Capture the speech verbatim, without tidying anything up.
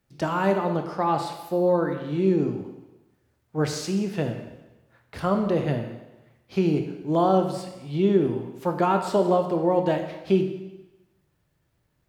died on the cross for you. Receive him. Come to him. He loves you. For God so loved the world that he